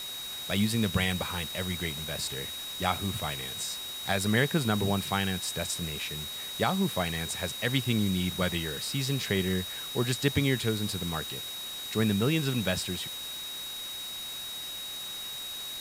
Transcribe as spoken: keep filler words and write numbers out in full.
by using the brand behind every great investor, Yahoo Finance. As America's number one finance destination, Yahoo Finance has everything you need, whether you're a seasoned trader or just dipping your toes into the market. Join the millions of investors who